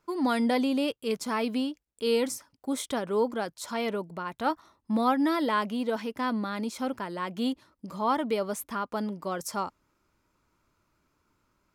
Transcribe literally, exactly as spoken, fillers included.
यो मण्डलीले HIV, AIDS, कुष्ठरोग र क्षयरोगबाट मर्न लागिरहेका मानिसहरूका लागि घर व्यवस्थापन गर्छ।